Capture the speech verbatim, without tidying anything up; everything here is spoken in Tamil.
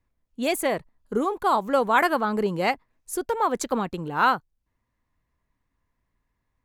ஏன் சார் ரூம்க்கு அவ்ளோ வாடகை வாங்குறீங்க, சுத்தமா வச்சுக்க மாட்டீங்களா?